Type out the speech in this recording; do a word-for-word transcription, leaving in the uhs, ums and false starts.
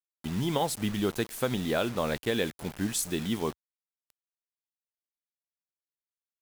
une immense bibliothèque familiale dans laquelle elle compulse des livres